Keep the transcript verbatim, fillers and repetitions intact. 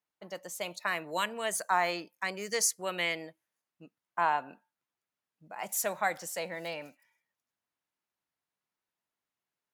at the same time. One was I, I knew this woman, um, it's so hard to say her name.